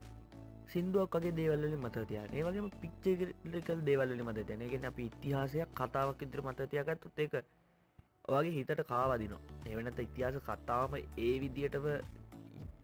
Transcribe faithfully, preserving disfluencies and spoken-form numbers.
සින්දුවක් වගේ දේවල් වලින් මතක තියාගන්න. ඒ වගේම පික්චර් දේවල් වලින් මතක තියාගන්න. ඒ කියන්නේ අපි ඉතිහාසයක් කතාවක් විදිහට මතක තියාගත්තොත් ඒක ඔයාගේ හිතට කාවදිනවා. ඒ වෙනත් ඉතිහාස කතාවම ඒ විදිහටම